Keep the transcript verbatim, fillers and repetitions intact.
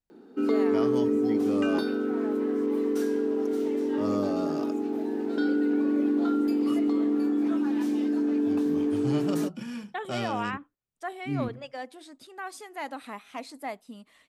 然后那个呃，张学友啊。张学友那个就是听到现在都还还是在听，